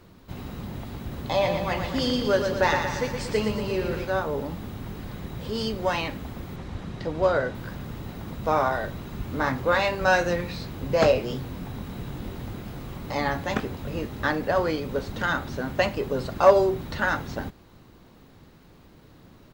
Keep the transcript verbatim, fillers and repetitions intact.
And when he was about sixteen years old, he went to work for my grandmother's daddy. And I think it, he, I know he was Thompson. I think it was Old Thompson.